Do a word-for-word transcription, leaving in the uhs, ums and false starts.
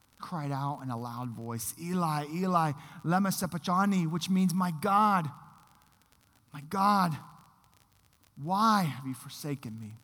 cried out in a loud voice, Eli, Eli, lema sabachthani, which means, my God, my God, why have you forsaken me?